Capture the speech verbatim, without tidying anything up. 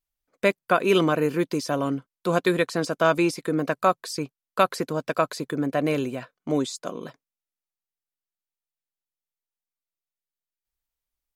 Pekka Ilmari Rytisalon tuhatyhdeksänsataaviisikymmentäkaksi kaksituhattakaksikymmentäneljä muistolle.